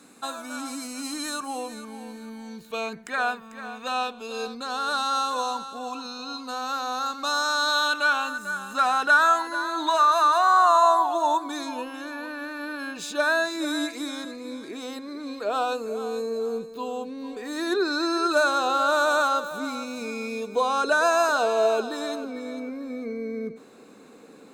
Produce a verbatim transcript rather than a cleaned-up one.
نذير فكذبنا وقلنا ما نزل الله من شيء إن أنتم إلا في ضلال